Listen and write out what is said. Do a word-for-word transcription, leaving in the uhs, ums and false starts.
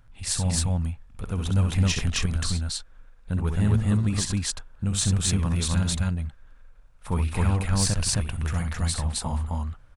He saw, he saw me, but there was, there was no kinship between, between us, and with, with him, with him at least, least no sympathy of understanding, for he cowed acceptably and dragged himself on.